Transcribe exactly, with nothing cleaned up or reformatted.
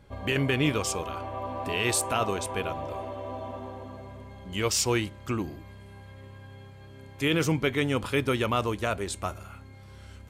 Bienvenido, Sora. Te he estado esperando. Yo soy Clu. Tienes un pequeño objeto llamado llave espada.